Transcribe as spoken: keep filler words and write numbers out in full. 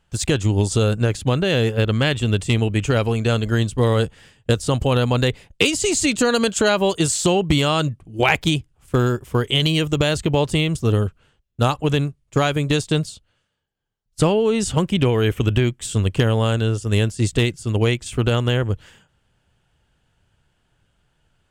the schedule's uh, next Monday. I, I'd imagine the team will be traveling down to Greensboro at, at some point on Monday. A C C tournament travel is so beyond wacky for, for any of the basketball teams that are not within driving distance. It's always hunky-dory for the Dukes and the Carolinas and the N C States and the Wakes for down there. But